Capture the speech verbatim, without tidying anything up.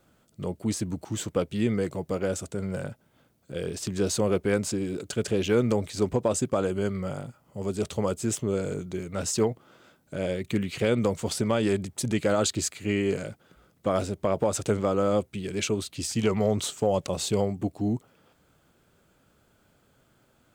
Donc oui, c'est beaucoup sur papier, mais comparé à certaines euh, civilisations européennes, c'est très, très jeune. Donc ils n'ont pas passé par les mêmes, euh, on va dire, traumatismes euh, de nation euh, que l'Ukraine. Donc forcément, il y a des petits décalages qui se créent euh, par, par rapport à certaines valeurs. Puis il y a des choses qu'ici, le monde font attention beaucoup.